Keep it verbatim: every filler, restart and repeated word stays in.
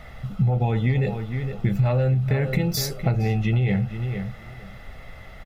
Mobile Unit with Alan Perkins as an engineer.